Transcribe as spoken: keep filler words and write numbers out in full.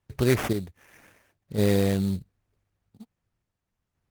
פריסיד.